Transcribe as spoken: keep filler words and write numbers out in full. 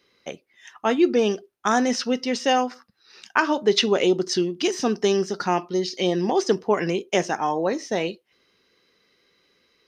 Are you being honest with yourself? I hope that you were able to get some things accomplished. And most importantly, as I always say,